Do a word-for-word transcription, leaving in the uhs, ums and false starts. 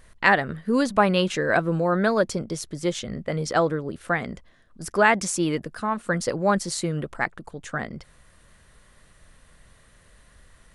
Adam, who was by nature of a more militant disposition than his elderly friend, was glad to see that the conference at once assumed a practical trend.